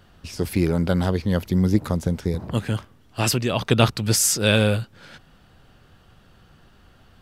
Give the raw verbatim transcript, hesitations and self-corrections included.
nicht so viel. Und dann habe ich mich auf die Musik konzentriert. Okay. Hast du dir auch gedacht, du bist äh,